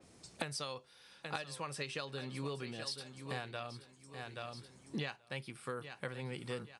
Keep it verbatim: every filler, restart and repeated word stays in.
And so, and I so, just want to say, Sheldon, you will be missed. Sheldon, you will and, um, and, um, yeah, thank you for yeah, everything that you did. Yeah.